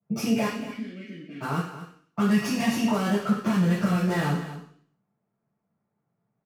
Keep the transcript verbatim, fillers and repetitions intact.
Ti'n gallu clywed yn dda, ond wyt ti'n gallu gweld y cwpan yn y gornel?